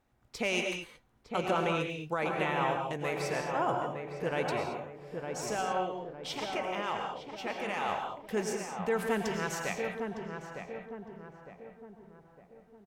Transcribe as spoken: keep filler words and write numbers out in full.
take a gummy right now, and they've said, oh, good idea. So check it out. Check it out, because they're fantastic. They're fantastic.